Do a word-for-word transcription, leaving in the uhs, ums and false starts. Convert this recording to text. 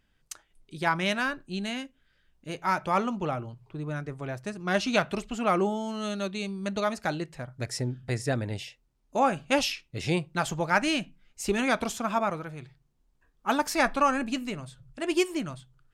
Για μένα είναι... Ε, α, το άλλο που λαλούν, τούτοι που είναι αντιεμβολιαστές, μα έχει γιατρούς που σου λαλούν ότι μεν το κάνεις καλύτερα. Εντάξει, παίζεις για μεν έχει. Όχι, έχει. Έχει. Να σου πω κάτι, σημαίνει ο γιατρός στον αχάπαρος ρε φίλε. Άλλαξε γιατρό, είναι επικίνδυνος. Είναι επικίνδυνος.